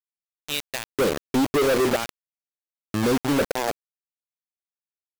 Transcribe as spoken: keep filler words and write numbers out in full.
in that way, teaching everybody, making the path